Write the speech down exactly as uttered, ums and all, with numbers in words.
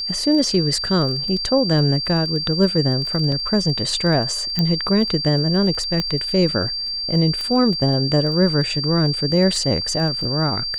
As soon as he was come, he told them that God would deliver them from their present distress, and had granted them an unexpected favor, and informed them that a river should run for their sakes out of the rock.